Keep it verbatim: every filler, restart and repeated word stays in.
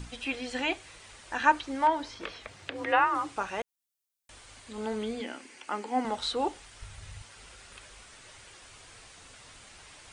J'utiliserai rapidement aussi. Ou là, hein, pareil. Ils en ont mis un grand morceau.